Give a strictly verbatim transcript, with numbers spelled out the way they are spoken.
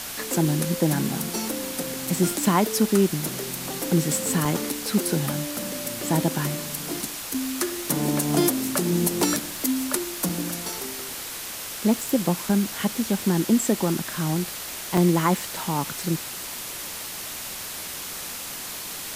achtsamer miteinander. Es ist Zeit zu reden und es ist Zeit zuzuhören. Sei dabei. Letzte Woche hatte ich auf meinem Instagram-Account einen Live-Talk zum